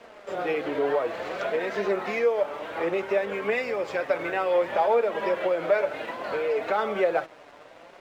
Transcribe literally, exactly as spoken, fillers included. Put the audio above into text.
del Uruguay. En ese sentido, en este año y medio se ha terminado esta obra, que ustedes pueden ver, eh, cambia la